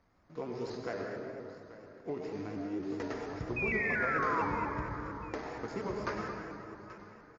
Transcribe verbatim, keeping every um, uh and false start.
Том заскайп. Очень надеюсь, что будет подарок. Спасибо всем.